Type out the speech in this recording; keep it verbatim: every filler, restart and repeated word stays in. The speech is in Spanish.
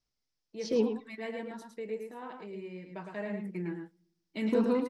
Y es sí. como que me da ya más pereza eh, bajar a entrenar. Entonces, uh-huh.